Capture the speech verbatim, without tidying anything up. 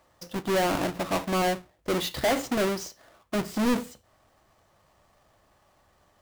du dir einfach auch mal den Stress nimmst und siehst,